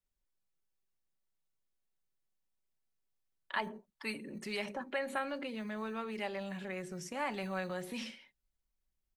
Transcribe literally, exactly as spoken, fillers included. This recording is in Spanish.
Ay, tú, tú ya estás pensando que yo me vuelva viral en las redes sociales o algo así.